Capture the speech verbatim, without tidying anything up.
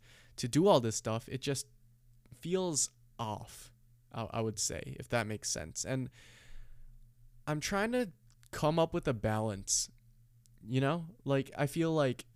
to do all this stuff, it just feels off, I, I would say, if that makes sense. And I'm trying to come up with a balance, you know? Like, I feel like